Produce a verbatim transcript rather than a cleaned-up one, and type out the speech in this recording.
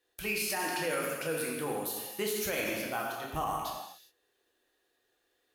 Please stand clear of the closing doors. This train is about to depart.